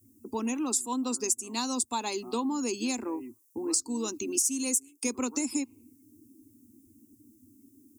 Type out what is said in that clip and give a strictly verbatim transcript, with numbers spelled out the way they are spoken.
poner los fondos destinados para el domo de hierro, un escudo antimisiles que protege